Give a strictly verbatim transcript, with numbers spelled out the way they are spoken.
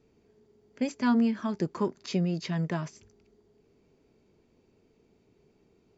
please tell me how to cook Chimichangas